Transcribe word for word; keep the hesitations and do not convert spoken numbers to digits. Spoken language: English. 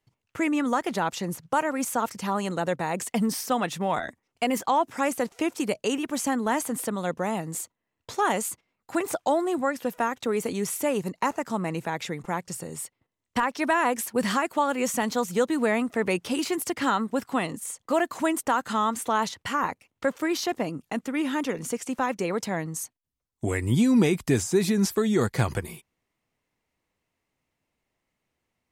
premium luggage options, buttery soft Italian leather bags, and so much more. And is all priced at fifty to eighty percent less than similar brands. Plus, Quince only works with factories that use safe and ethical manufacturing practices. Pack your bags with high-quality essentials you'll be wearing for vacations to come with Quince. Go to quince.com slash pack for free shipping and three sixty-five day returns. When you make decisions for your company,